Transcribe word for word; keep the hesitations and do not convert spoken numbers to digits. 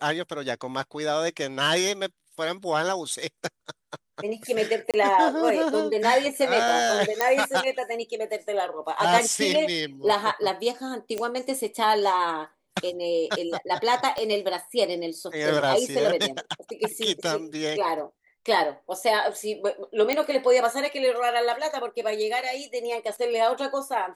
años, pero ya con más cuidado de que nadie me fuera a empujar en la buceta. Tenés que meterte la oye, donde nadie se meta, donde nadie se meta tenés que meterte la ropa. Acá Así en Chile las, las viejas antiguamente se echaban la, en, eh, en la, la plata en el brasier, en el sostén, ahí se lo metían. Así que sí, sí, también. Claro, claro. O sea, si, lo menos que les podía pasar es que le robaran la plata, porque para llegar ahí tenían que hacerle a otra cosa.